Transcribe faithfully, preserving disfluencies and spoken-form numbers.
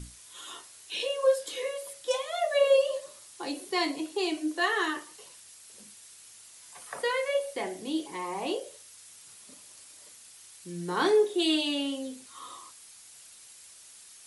He was too scary. I sent him back. So they sent me a monkey.